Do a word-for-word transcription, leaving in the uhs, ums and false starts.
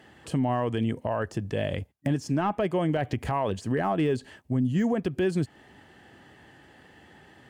tomorrow than you are today. And it's not by going back to college. The reality is when you went to business,